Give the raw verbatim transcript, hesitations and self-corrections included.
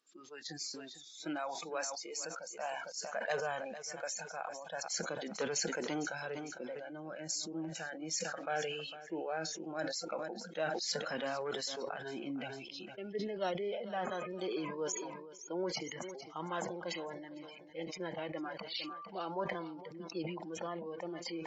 sojojin su suna wutuwa su ce suka tsaya suka daga ne suka saka a mota suka daddare suka dinga harin daga nan wa'yansu mutane suka fara yi hitowa su ma da suka kubuta suka dawo da su a nan inda muke. Yan bindiga dai Allah ta sun da ebi wasu sun wuce da su amma sun kashe wannan miji yan tana tare da matar shi kuma a motan da muke bi kuma sun halbe wata mace